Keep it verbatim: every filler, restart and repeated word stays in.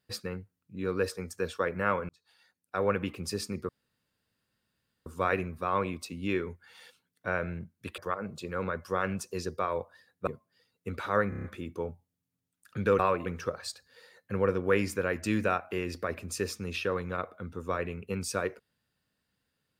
listening, you're listening to this right now, and I want to be consistently providing value to you. Um, because brand, you know, my brand is about value, empowering people and building value and trust. And one of the ways that I do that is by consistently showing up and providing insight,